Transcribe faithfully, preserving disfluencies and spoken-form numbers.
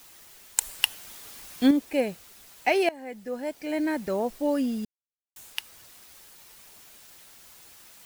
Nke eye he do hekle na dɔwɔƒewo yiyi.